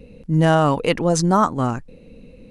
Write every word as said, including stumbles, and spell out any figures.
No, it was not luck.